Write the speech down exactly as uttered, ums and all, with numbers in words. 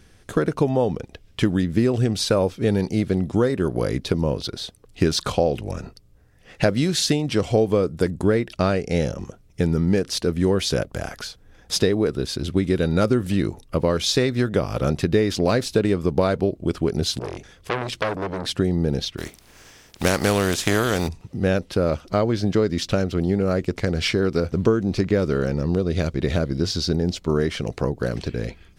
critical moment to reveal himself in an even greater way to Moses, his called one. Have you seen Jehovah, the great I Am, in the midst of your setbacks? Stay with us as we get another view of our Savior God on today's Life Study of the Bible with Witness Lee, furnished by Living Stream Ministry. Matt Miller is here, and Matt, uh, I always enjoy these times when you and I get kind of share the, the burden together, and I'm really happy to have you. This is an inspirational program today.